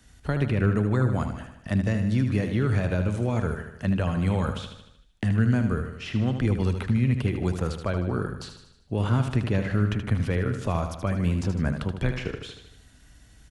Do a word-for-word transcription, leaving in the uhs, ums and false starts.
Try to get her to wear one, and then you get your head out of water and don yours. And remember, she won't be able to communicate with us by words. We'll have to get her to convey her thoughts by means of mental pictures.